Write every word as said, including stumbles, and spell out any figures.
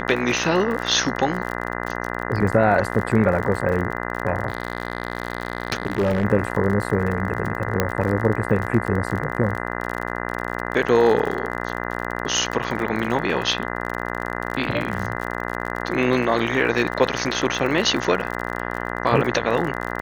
independizado, supongo. Es que está, está chunga la cosa ahí. Para... Últimamente los jóvenes se independizan más tarde porque está difícil la situación. Pero, pues, por ejemplo, con mi novia o así. Y ah. un alquiler de cuatrocientos euros al mes y fuera. Paga la mitad cada uno.